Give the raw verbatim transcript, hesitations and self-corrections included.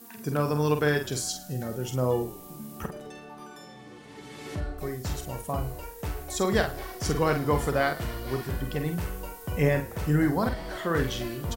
to know them a little bit. Just, you know, there's no, it's just more fun. So yeah, so go ahead and go for that with the beginning. And, you know, we want to encourage you